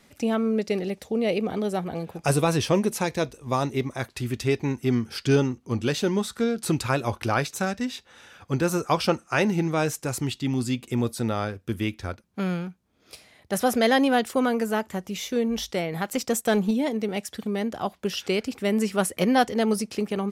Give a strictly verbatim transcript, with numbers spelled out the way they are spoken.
Die haben mit den Elektronen ja eben andere Sachen angeguckt. Also was sie schon gezeigt hat, waren eben Aktivitäten im Stirn- und Lächelmuskel, zum Teil auch gleichzeitig. Und das ist auch schon ein Hinweis, dass mich die Musik emotional bewegt hat. Mhm. Das, was Melanie Wald-Fuhrmann gesagt hat, die schönen Stellen, hat sich das dann hier in dem Experiment auch bestätigt, wenn sich was ändert in der Musik, klingt ja noch